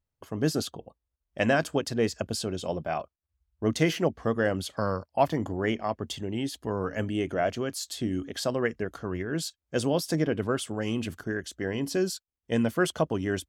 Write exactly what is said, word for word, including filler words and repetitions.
from business school. And that's what today's episode is all about. Rotational programs are often great opportunities for M B A graduates to accelerate their careers, as well as to get a diverse range of career experiences in the first couple years